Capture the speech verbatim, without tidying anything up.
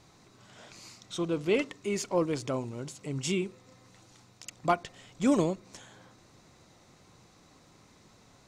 So the weight is always downwards, mg, but you know